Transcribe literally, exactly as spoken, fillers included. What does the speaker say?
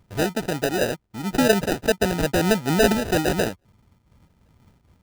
health சென்டர்ல insurance accept பண்ண மாட்டேன்னு முன்னாடியே சொன்னேன்னு